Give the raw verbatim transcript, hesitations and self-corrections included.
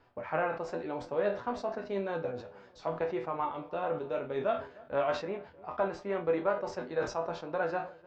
والحرارة تصل إلى مستويات خمسة وثلاثين درجة، سحب كثيفة مع أمطار بالدار البيضاء عشرين، أقل نسبيا بريبات تصل إلى تسعة عشر درجة